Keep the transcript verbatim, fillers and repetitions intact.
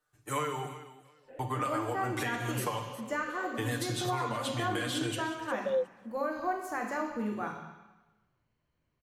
Jo, jo. Begynder at rende en plan udenfor. Den her tid, så får du bare smidt en masse. Gorhon sajao huyuba.